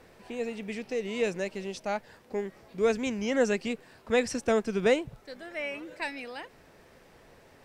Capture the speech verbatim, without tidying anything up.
De bijuterias, né? Que a gente está com duas meninas aqui. Como é que vocês estão? Tudo bem? Tudo bem, Camila.